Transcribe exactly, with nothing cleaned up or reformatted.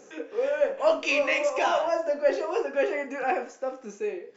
wait, okay, next card. What's the question? What's the question, dude? I have stuff to say.